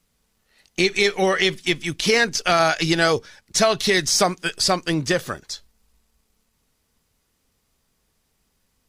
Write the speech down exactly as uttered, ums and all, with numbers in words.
If, if, or if, if you can't, uh, you know, tell kids some, something different.